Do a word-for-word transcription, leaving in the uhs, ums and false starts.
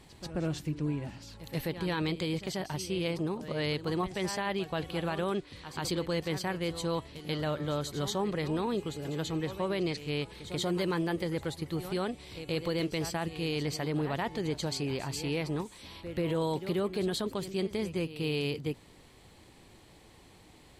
prostituidas. Efectivamente, y es que así es, ¿no? Eh, podemos pensar, y cualquier varón así lo puede pensar, de hecho, eh, lo, los, los hombres, ¿no? Incluso también los hombres jóvenes que, que son demandantes de prostitución, eh, pueden pensar que les sale muy barato, y de hecho así, así es, ¿no? Pero creo que no son conscientes de que... De